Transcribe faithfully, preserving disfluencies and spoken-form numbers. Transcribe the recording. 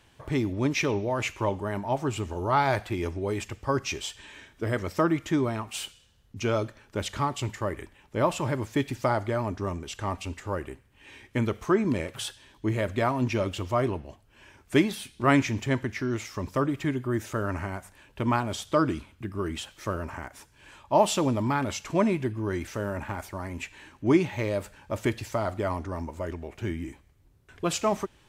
P windshield wash program offers a variety of ways to purchase. They have a thirty-two ounce jug that's concentrated. They also have a fifty-five gallon drum that's concentrated. In the premix, we have gallon jugs available. These range in temperatures from thirty-two degrees Fahrenheit to minus thirty degrees Fahrenheit. Also in the minus twenty degree Fahrenheit range, we have a fifty-five gallon drum available to you. Let's don't forget